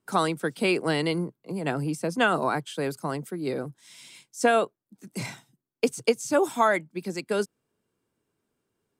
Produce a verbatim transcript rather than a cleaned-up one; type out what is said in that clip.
calling for Caitlyn. And, you know, he says, no, actually, I was calling for you. So it's it's so hard because it goes